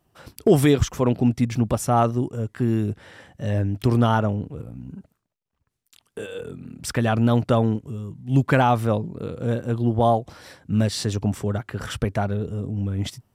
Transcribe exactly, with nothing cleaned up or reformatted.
Houve erros que foram cometidos no passado uh, que um, tornaram, um, uh, se calhar não tão uh, lucrável uh, a, a Global, mas seja como for, há que respeitar uh, uma instituição